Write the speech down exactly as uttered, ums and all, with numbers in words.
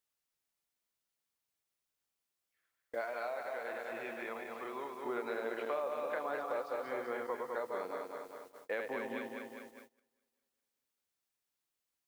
Caraca, esse Réveillon foi loucura, né? Eu te falo, nunca mais passo a Réveillon em Copacabana. É bonito.